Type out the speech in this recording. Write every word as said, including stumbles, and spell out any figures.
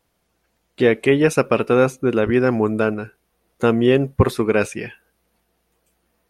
que aquellas apartadas de la vida mundana, también por su gracia.